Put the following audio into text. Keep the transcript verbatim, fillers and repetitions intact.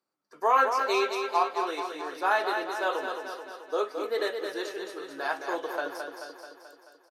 The Bronze Age population resided in settlements, located at positions with natural defenses.